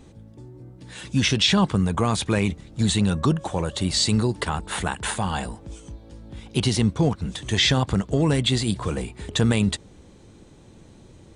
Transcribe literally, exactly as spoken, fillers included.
You should sharpen the grass blade using a good quality single-cut flat file. It is important to sharpen all edges equally to maintain